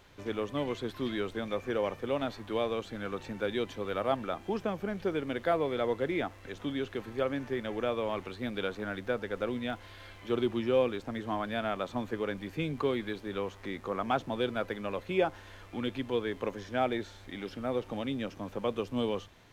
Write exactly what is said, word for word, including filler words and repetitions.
De los nuevos estudios de Onda Cero Barcelona, situados en el ochenta y ocho de la Rambla, justo enfrente del mercado de la Boquería. Estudios que oficialmente ha inaugurado al presidente de la Generalitat de Cataluña, Jordi Pujol, esta misma mañana a las once cuarenta y cinco, y desde los que, con la más moderna tecnología, un equipo de profesionales ilusionados como niños con zapatos nuevos